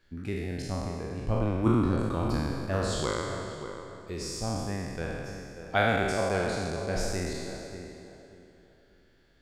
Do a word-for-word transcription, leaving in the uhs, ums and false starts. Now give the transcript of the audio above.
getting him something that he probably wouldn't have gotten elsewhere is something that I think it's up there as one of the best things